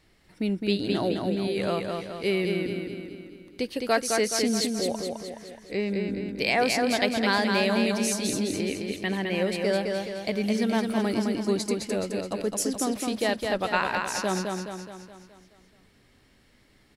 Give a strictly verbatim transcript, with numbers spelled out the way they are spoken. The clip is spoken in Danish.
mine ben ordentligt, og øh, det kan godt sætte sine spor. Øhm, det er jo sådan med rigtig meget nervemedicin, øh, hvis man har nerveskader, at det ligesom, man kommer ind i sådan en osteklokke. Og på et tidspunkt fik jeg et præparat, som